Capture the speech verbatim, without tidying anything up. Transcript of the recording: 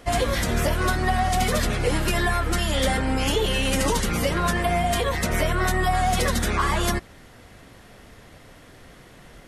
Say my name, if you love me, let me hear you. Say my name, say my name, I am